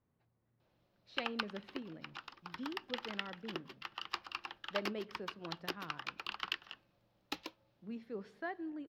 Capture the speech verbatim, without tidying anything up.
Shame is a feeling deep within our being that makes us want to hide. We feel suddenly